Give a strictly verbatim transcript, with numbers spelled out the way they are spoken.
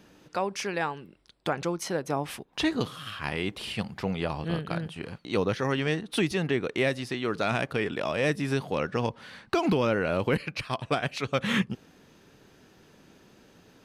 高质量短周期的交付，这个还挺重要的感觉。嗯嗯有的时候因为最近这个 A I G C 就是咱还可以聊 A I G C 火了之后，更多的人会找来说